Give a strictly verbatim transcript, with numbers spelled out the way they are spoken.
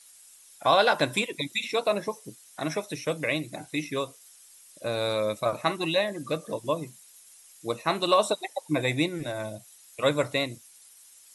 اه لا، كان في كان في شياط، انا شفته، انا شفت الشياط بعيني، كان في شياط. آه فالحمد لله يعني بجد والله. والحمد لله اصلا ان احنا كنا جايبين آه درايفر تاني.